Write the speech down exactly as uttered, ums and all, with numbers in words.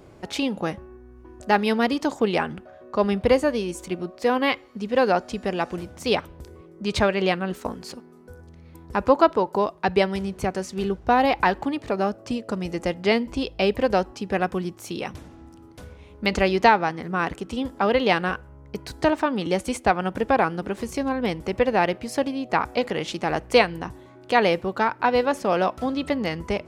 cinque. Da mio marito Julian, come impresa di distribuzione di prodotti per la pulizia, dice Aureliano Alfonso. A poco a poco abbiamo iniziato a sviluppare alcuni prodotti come i detergenti e i prodotti per la pulizia. Mentre aiutava nel marketing, Aureliana e tutta la famiglia si stavano preparando professionalmente per dare più solidità e crescita all'azienda, che all'epoca aveva solo un dipendente